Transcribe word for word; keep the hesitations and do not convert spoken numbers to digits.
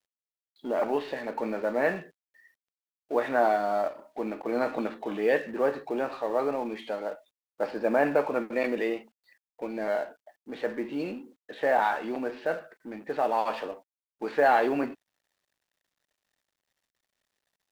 لأ بُص، إحنا كنا زمان وإحنا كنا كلنا كنا في كليات، دلوقتي كلنا اتخرجنا وبنشتغل. بس زمان بقى كنا بنعمل إيه؟ كنا مثبتين ساعة يوم السبت من تسعة ل عشرة وساعة يوم